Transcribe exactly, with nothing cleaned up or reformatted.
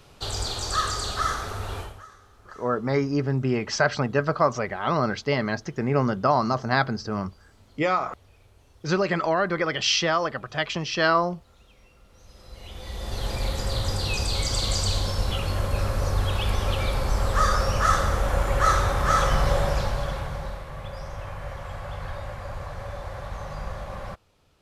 or it may even be exceptionally difficult. It's like, I don't understand, man. I stick the needle in the doll and nothing happens to him. Yeah. Is there like an aura? Do I get like a shell, like a protection shell?